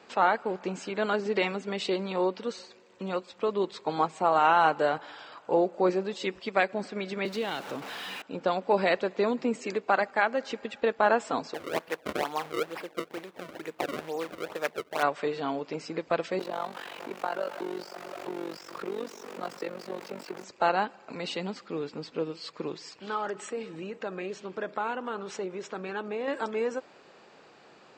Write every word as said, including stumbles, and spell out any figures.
Faca, utensílio, nós iremos mexer em outros, em outros produtos, como uma salada ou coisa do tipo que vai consumir de imediato. Então, o correto é ter um utensílio para cada tipo de preparação. Se você vai preparar um arroz, você tem aquele utensílio para o arroz, você vai preparar o feijão, o utensílio para o feijão, e para os, os crus, nós temos utensílios para mexer nos crus, nos produtos crus. Na hora de servir também, se não prepara, mas no serviço também na me- a mesa...